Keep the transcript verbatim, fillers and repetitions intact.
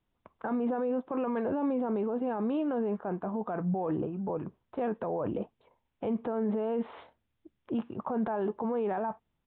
A mis amigos, por lo menos a mis amigos y a mí, nos encanta jugar voleibol, ¿cierto? Vole. Entonces, y con tal como ir a la